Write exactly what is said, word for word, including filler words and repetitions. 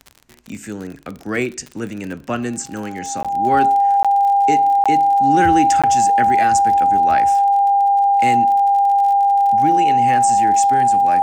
you feeling a great, living in abundance, knowing your self-worth. It it literally touches every aspect of your life and really enhances your experience of life